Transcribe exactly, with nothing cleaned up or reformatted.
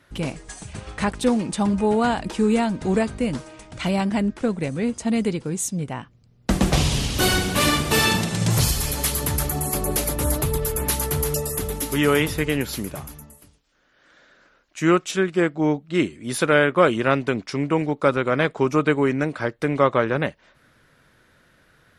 각종 정보와 교양, 오락 등 다양한 프로그램을 전해드리고 있습니다. 브이오에이 세계뉴스입니다. 주요 칠 개국이 이스라엘과 이란 등 중동 국가들 간에 고조되고 있는 갈등과 관련해